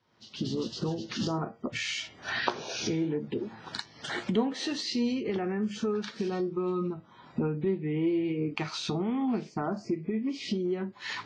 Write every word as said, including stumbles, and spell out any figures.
donc dans la poche. Et le dos. Donc ceci est la même chose que l'album euh, bébé garçon, et ça c'est bébé fille.